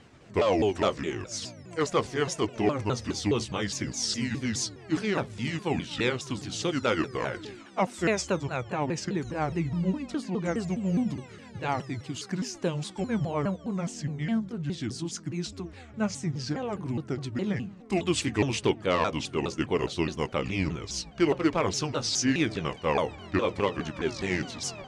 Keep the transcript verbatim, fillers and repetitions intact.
Da outra vez. Esta festa torna as pessoas mais sensíveis e reaviva os gestos de solidariedade. A festa do Natal é celebrada em muitos lugares do mundo, data em que os cristãos comemoram o nascimento de Jesus Cristo na singela gruta de Belém. Todos ficamos tocados pelas decorações natalinas, pela preparação da ceia de Natal, pela troca de presentes,